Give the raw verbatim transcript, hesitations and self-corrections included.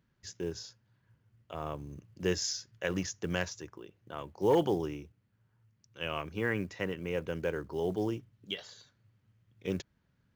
this, um, this at least domestically. Now, globally, you know, I'm hearing Tenet may have done better globally. Yes. In